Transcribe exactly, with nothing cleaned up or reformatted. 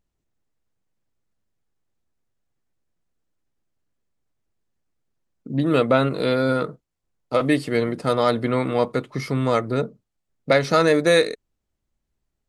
Bilmiyorum ben e, tabii ki benim bir tane albino muhabbet kuşum vardı. Ben şu an evde